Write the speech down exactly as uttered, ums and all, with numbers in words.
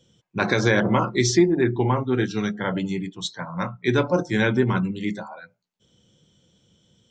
La caserma è sede del Comando Regione Carabinieri Toscana ed appartiene al demanio militare.